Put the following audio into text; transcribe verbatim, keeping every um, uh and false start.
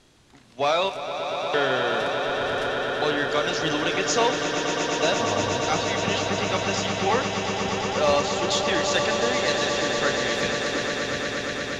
While, while your gun is reloading itself, then after you finish picking up the C four, uh, switch to your secondary and then to your primary again.